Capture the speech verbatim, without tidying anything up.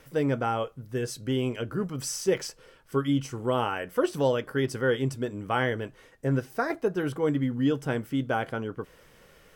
thing about this being a group of six for each ride. First of all, it creates a very intimate environment, and the fact that there's going to be real-time feedback on your performance.